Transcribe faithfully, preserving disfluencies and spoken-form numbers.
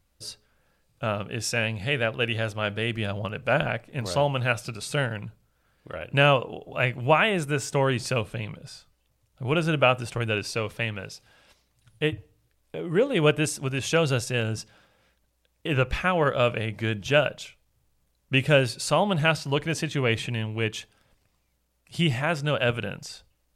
um, is saying, hey, that lady has my baby, I want it back. And right. Solomon has to discern. Right. Now, like, why is this story so famous? What is it about this story that is so famous? It really what this what this shows us is the power of a good judge. Because Solomon has to look at a situation in which he has no evidence